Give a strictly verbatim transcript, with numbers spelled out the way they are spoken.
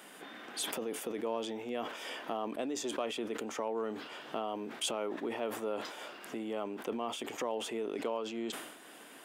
for the, for the guys in here, um, and this is basically the control room. Um, so we have the the, um, the master controls here that the guys use.